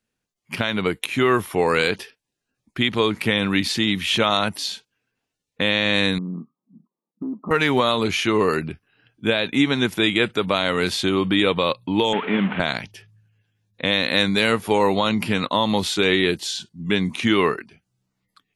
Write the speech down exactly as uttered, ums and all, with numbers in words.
kind of a cure for it. People can receive shots and be pretty well assured that even if they get the virus, it will be of a low impact. And, and therefore, one can almost say it's been cured.